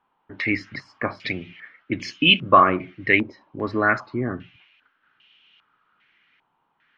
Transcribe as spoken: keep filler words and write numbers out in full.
Tastes disgusting. Its eat-by date was last year.